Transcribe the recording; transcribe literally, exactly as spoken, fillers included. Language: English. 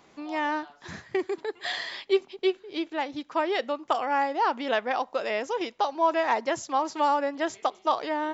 Yeah. if if if like he quiet don't talk right then I'll be like very awkward leh so he talk more then I just smile smile then just talk talk ya